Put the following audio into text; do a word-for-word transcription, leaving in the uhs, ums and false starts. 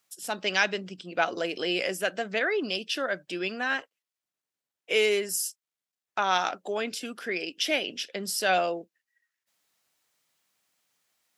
something I've been thinking about lately is that the very nature of doing that is uh, going to create change. And so